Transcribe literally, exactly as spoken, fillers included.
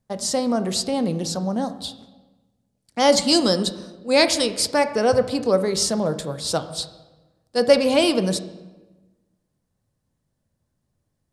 that same understanding to someone else. As humans, we actually expect that other people are very similar to ourselves, that they behave in the